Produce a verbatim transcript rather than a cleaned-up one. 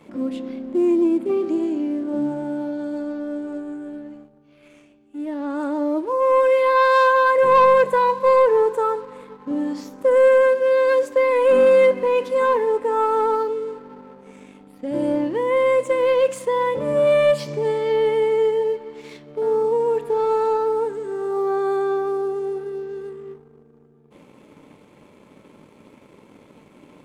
Koş deli deli vay. Yağmur yağar oradan buradan, üstümüzde ipek yorgan. Seveceksen işte buradan.